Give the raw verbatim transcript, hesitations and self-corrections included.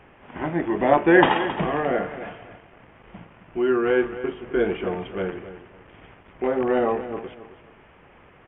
I think we're about there. All right. We're ready to put some finish on this baby. Playing around with the